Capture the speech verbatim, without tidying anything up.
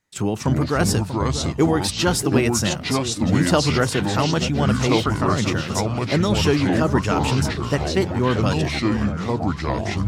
tool from Progressive. Progressive. It works just the way it, it sounds. You way tell Progressive how much you want to pay for car insurance, and they'll show you coverage options that fit your budget.